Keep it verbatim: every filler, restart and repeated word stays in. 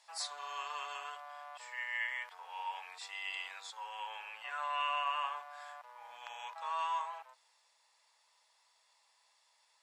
此须同心颂扬如刚。